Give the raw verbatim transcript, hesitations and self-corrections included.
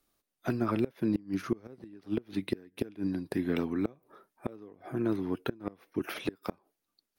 Aneɣlaf n yimjuhad yeḍleb deg yiɛeggalen n tegrawla ad ruḥen ad wuṭin ɣef Butefliqa.